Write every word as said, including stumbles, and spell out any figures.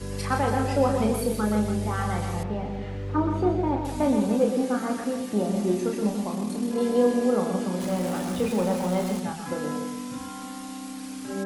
茶百道是我很喜欢的一家奶茶店，然后现在在你那个地方还可以点，比如说什么黄金椰椰乌龙什么之类的嘛，这是我在国内经常喝的。